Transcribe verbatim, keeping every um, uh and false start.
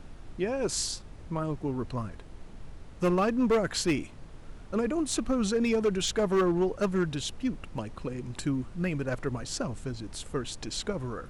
"Yes," my uncle replied. "The Leidenbrock Sea, and I don't suppose any other discoverer will ever dispute my claim to name it after myself as its first discoverer."